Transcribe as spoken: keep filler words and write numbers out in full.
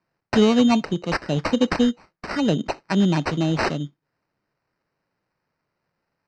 drawing on people's creativity, talent and imagination.